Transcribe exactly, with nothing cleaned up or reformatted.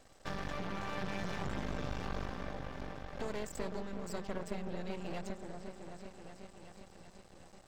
دوره سوم مذاکرات املانی هیئت